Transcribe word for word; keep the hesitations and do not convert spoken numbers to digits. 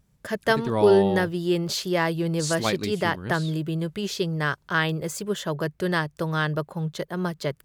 ꯈꯇꯝ ꯎꯜ ꯅꯕꯤꯌꯤꯟ ꯁꯤꯌꯥ ꯌꯨꯅꯤꯚꯔꯁꯤꯇꯤꯗ ꯇꯝꯂꯤꯕꯤ ꯅꯨꯄꯤꯁꯤꯡꯅ ꯑꯥꯏꯟ ꯑꯁꯤꯕꯨ ꯁꯧꯒꯠꯇꯨꯅ ꯇꯣꯉꯥꯟꯕ ꯈꯣꯡꯆꯠ ꯑꯃ ꯆꯠ